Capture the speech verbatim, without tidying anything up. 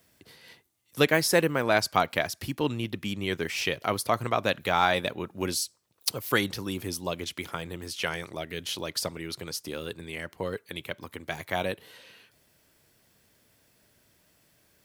like I said in my last podcast, people need to be near their shit. I was talking about that guy that would was afraid to leave his luggage behind him, his giant luggage, like somebody was going to steal it in the airport, and he kept looking back at it.